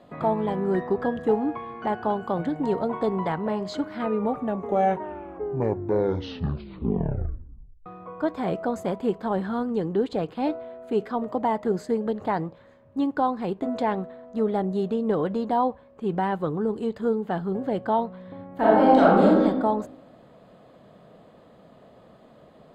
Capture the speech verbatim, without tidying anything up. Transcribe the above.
Con là người của công chúng, ba con còn rất nhiều ân tình đã mang suốt hai mươi mốt năm qua. Mà ba sẽ Có thể con sẽ thiệt thòi hơn những đứa trẻ khác vì không có ba thường xuyên bên cạnh. Nhưng con hãy tin rằng dù làm gì đi nữa đi đâu thì ba vẫn luôn yêu thương và hướng về con. Và quan trọng nhất là con